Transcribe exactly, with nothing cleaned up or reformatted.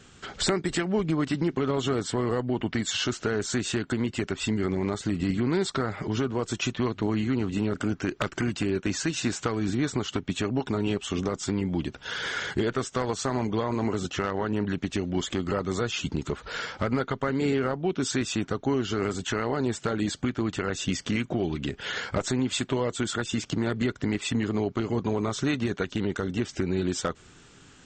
В Санкт-Петербурге в эти дни продолжает свою работу тридцать шестая сессия Комитета всемирного наследия ЮНЕСКО. Уже двадцать четвёртого июня, в день открытой, открытия этой сессии, стало известно, что Петербург на ней обсуждаться не будет. И это стало самым главным разочарованием для петербургских градозащитников. Однако по мере работы сессии такое же разочарование стали испытывать и российские экологи. Оценив ситуацию с российскими объектами всемирного природного наследия, такими как девственные леса,